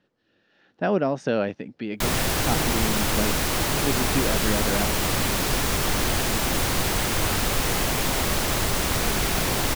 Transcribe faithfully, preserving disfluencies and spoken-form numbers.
That would also, I think, be a good continuity, like, we'll just do every other episode.